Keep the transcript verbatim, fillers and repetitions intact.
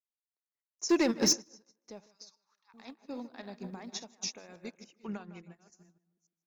Zudem ist der Versuch der Einführung einer Gemeinschaftssteuer wirklich unangemessen.